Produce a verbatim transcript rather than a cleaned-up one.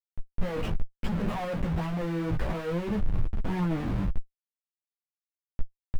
like, people call it the binary code. Um,